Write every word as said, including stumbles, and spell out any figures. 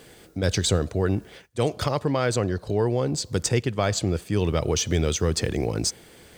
metrics are important. Don't compromise on your core ones, but take advice from the field about what should be in those rotating ones.